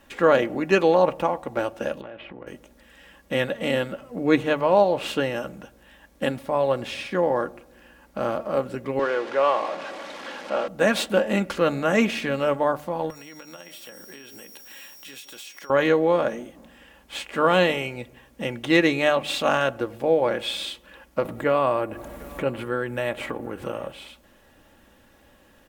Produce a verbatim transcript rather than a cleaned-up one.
straight. We did a lot of talk about that last week. And and we have all sinned and fallen short uh, of the glory of God. Uh, that's the inclination of our fallen human nature, isn't it? Just to stray away, straying and getting outside the voice of God comes very natural with us.